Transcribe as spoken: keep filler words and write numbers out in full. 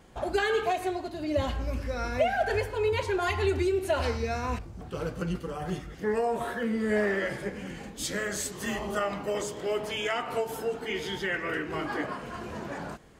Ugani, kaj sem ugotovila. No kaj? Ja, da mi spominja še mojega ljubimca. Ja. Tale pa ni pravi. Sploh ne. Čestitam, gospod Jakov Fukiš, ženo imate.